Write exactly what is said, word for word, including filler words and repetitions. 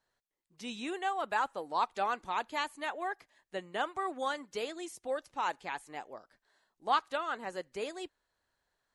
Do you know about the Locked On Podcast Network, the number one daily sports podcast network? Locked On has a daily